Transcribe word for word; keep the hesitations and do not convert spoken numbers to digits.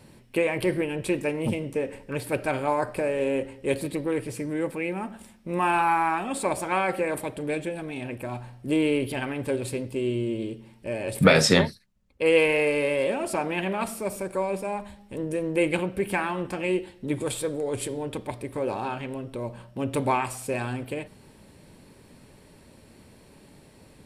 che anche qui non c'entra niente rispetto al rock e, e a tutto quello che seguivo prima, ma non so, sarà che ho fatto un viaggio in America, lì chiaramente lo senti eh, Beh, sì. spesso, e non lo so, mi è rimasta questa cosa de- dei gruppi country, di queste voci molto particolari, molto, molto basse anche,